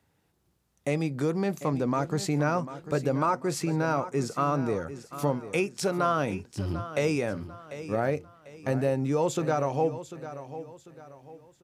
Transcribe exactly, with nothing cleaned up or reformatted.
Amy Goodman from Amy Democracy Goodman Now, from Democracy but Democracy Now, Now is on there is on from there. eight to nine mm-hmm. a m, right? And then you also got a whole